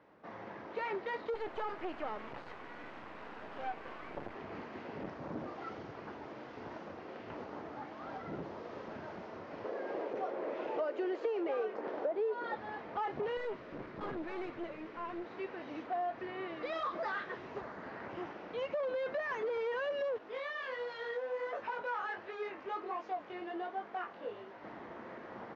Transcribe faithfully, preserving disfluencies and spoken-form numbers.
James, let's do the jumpy jumps. Yeah. What, do you want to see me? Ready? I'm blue. I'm really blue. I'm super duper blue. Not that. You call me black, Liam. Yeah. How about I vlog myself doing another backy?